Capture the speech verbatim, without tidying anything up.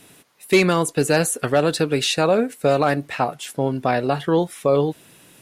Females possess a relatively shallow fur-lined pouch formed by a lateral fold.